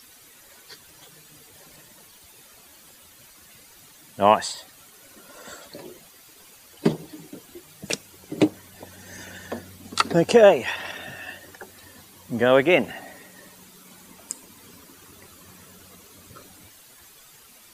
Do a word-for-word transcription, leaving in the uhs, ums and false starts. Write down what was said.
Nice. Okay, go again.